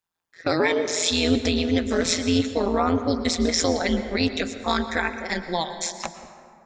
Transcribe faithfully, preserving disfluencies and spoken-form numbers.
Curran sued the university for wrongful dismissal and breach of contract and lost.